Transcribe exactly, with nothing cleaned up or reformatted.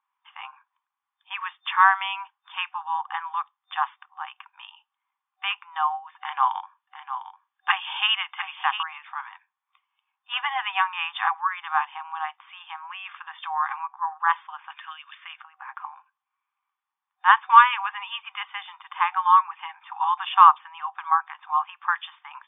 thing. He was charming, capable, and looked just like me. Big nose and all, and all. I hated to be separated from him. Even at a young age, I worried about him when I'd see him leave for the store and would grow restless until he was safely back home. That's why it was an easy decision to tag along with him to all the shops in the open markets while he purchased things